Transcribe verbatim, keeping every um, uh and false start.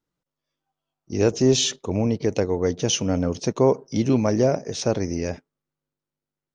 Idatziz komuniketako gaitasuna neurtzeko hiru maila ezarri dira.